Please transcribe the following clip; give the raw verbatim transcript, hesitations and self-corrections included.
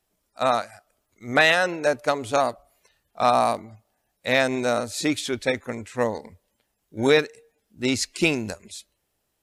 uh, man that comes up um, and uh, seeks to take control with these kingdoms.